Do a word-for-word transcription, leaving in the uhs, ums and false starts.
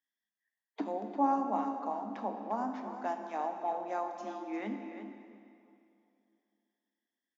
土瓜灣港同灣附近有無幼稚園？